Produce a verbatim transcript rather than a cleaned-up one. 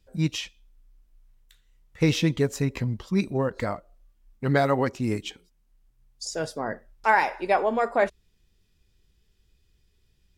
each patient gets a complete workout, no matter what the age is. So smart. All right, you got one more question.